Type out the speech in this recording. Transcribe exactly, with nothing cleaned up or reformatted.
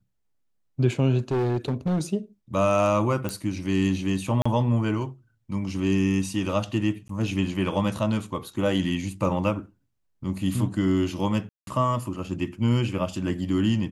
De changer tes- ton pneu aussi? Bah ouais, parce que je vais, je vais sûrement vendre mon vélo. Donc je vais essayer de racheter des... En fait, je vais, je vais le remettre à neuf, quoi, parce que là, il est juste pas vendable. Donc il faut Hmm. que je remette le frein, il faut que je rachète des pneus, je vais racheter de la guidoline.